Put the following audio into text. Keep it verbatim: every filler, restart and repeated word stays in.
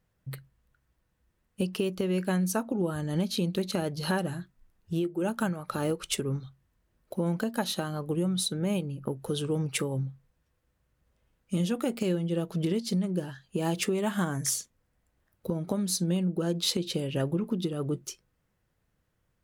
Ekeetebekanisa kurwana n'ekintu ekyagihara yaigura akanwa kaayo kukiruma, kwonka ekashanga guri omusumeeni ogukozirwe omu kyoma. Enjoka ekeyongyera kugira ekiniga yacwera ahansi, kwonka omusumeeni gwagishekyerera gurikugira guti.